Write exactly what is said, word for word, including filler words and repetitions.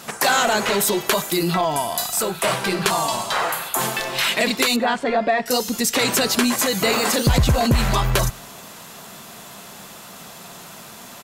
God, I go so fucking hard, so fucking hard. Everything I say, I back up with this K. Touch me today and tonight you gon' meet my fuck.